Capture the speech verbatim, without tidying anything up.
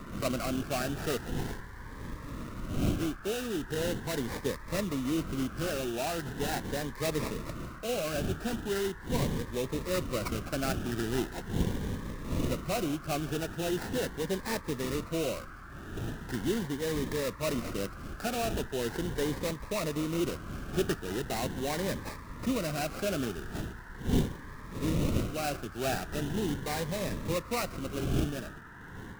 from an unprimed surface. The air repair putty stick can be used to repair large gaps and crevices, or as a temporary plug if local air pressure cannot be released. The putty comes in a clay stick with an activator core. To use the air repair putty stick, cut off a portion based on quantity needed, typically about one inch, two and a half centimeters. Remove the plastic wrap and knead by hand for approximately two minutes.